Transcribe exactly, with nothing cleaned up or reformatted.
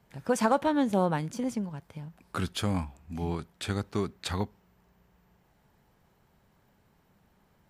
그거 작업하면서 많이 친해진 것 같아요. 그렇죠. 뭐 제가 또 작업